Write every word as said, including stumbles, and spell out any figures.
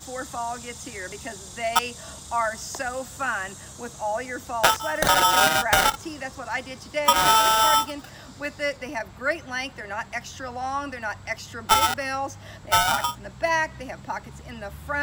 before fall gets here, because they are so fun with all your fall sweaters. Grab a tee, that's what I did today. Cardigan with it. They have great length. They're not extra long. They're not extra big bells. They have pockets in the back. They have pockets in the front.